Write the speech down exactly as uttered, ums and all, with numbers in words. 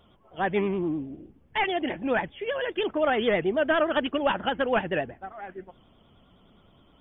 غادي يعني غادي نحزنوا واحد شويه، ولكن الكره هي هذه، ما ضروري غادي يكون واحد خاسر وواحد رابح.